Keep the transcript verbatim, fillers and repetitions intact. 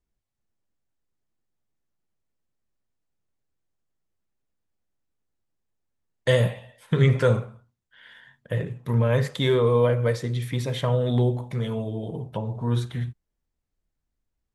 É, então, é, por mais que eu- vai ser difícil achar um louco que nem o Tom Cruise que